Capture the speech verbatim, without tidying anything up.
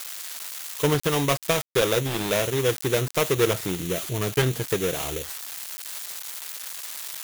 Come se non bastasse, alla villa arriva il fidanzato della figlia, un agente federale.